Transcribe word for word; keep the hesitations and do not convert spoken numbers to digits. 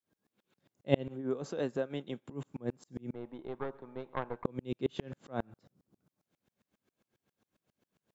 And we will also examine improvements we may be able to make on the communication front.